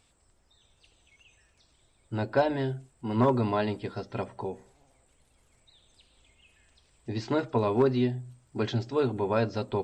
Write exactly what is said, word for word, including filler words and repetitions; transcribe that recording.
На Каме много маленьких островков. Весной в половодье большинство их бывает затоплено.